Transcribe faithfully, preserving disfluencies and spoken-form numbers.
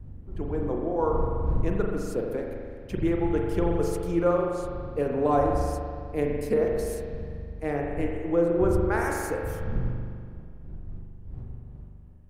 to win the war in the Pacific, to be able to kill mosquitoes and lice and ticks, and it was, was massive.